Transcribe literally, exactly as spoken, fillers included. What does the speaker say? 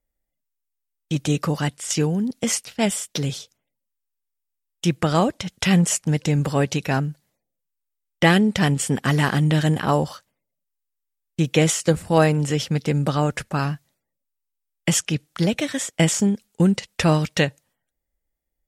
Die Dekoration ist festlich. Die Braut tanzt mit dem Bräutigam. Dann tanzen alle anderen auch. Die Gäste freuen sich mit dem Brautpaar. Es gibt leckeres Essen und Torte.